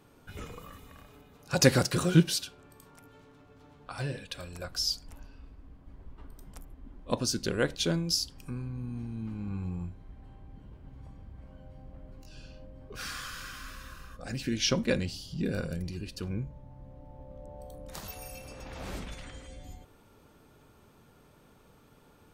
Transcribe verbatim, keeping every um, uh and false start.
Hat der gerade gerülpst? Alter Lachs. Opposite Directions. Hm. Eigentlich will ich schon gerne hier in die Richtung.